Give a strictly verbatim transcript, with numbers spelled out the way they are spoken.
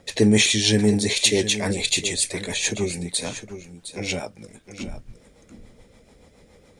Czy ty myślisz, że między chcieć a nie chcieć jest jakaś różnica? Żadnej.